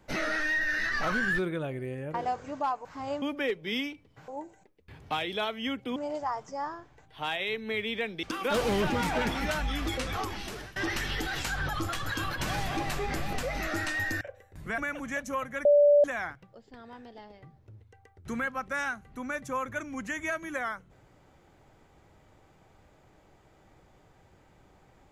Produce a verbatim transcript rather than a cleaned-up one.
अभी बुजुर्ग लग रही है यार। I love you Babu. Hi baby. I love you too मेरे राजा। हाय मेरी रंडी। मैं मुझे छोड़कर उसामा मिला है। तुम्हें पता है तुम्हें छोड़कर मुझे क्या मिला?